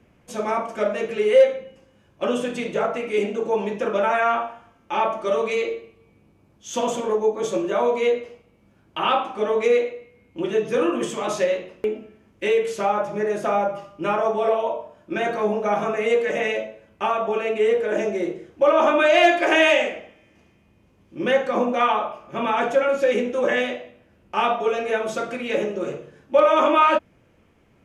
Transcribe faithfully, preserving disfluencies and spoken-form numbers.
समाप्त करने के लिए एक अनुसूचित जाति के हिंदू को मित्र बनाया। आप करोगे, सौ सौ लोगों को समझाओगे, आप करोगे, मुझे जरूर विश्वास है। एक साथ मेरे साथ नारो बोलो। मैं कहूंगा हम एक हैं, आप बोलेंगे एक रहेंगे। बोलो हम एक हैं। मैं कहूंगा हम आचरण से हिंदू हैं, आप बोलेंगे हम सक्रिय हिंदू हैं। बोलो हम